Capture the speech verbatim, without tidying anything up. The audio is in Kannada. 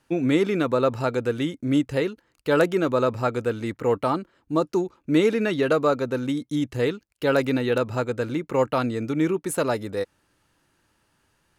ಮೇಲಿನ ಬಲಭಾಗದಲ್ಲಿ ಮೀಥೈಲ್, ಕೆಳಗಿನ ಬಲಭಾಗದಲ್ಲಿ ಪ್ರೋಟಾನ್ ಮತ್ತು ಮೇಲಿನ ಎಡಭಾಗದಲ್ಲಿ ಈಥೈಲ್, ಕೆಳಗಿನ ಎಡಭಾಗದಲ್ಲಿ ಪ್ರೋಟಾನ್ ಎಂದು ನಿರೂಪಿಸಲಾಗಿದೆ.